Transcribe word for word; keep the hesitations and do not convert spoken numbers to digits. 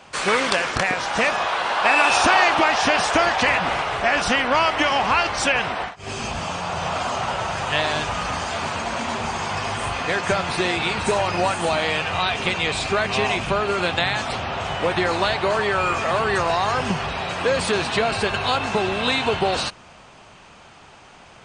Through that pass tip, and a save by Shesterkin as he robbed Johansson. And here comes the, he's going one way, and uh, can you stretch any further than that with your leg or your, or your arm? This is just an unbelievable